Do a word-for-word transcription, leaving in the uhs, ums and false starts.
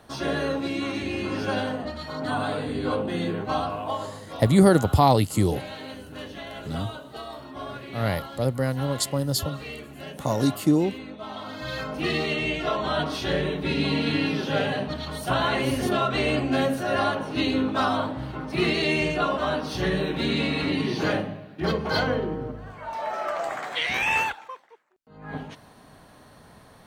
Have you heard of a polycule? No. All right, Brother Brown, you want to explain this one? Polycule?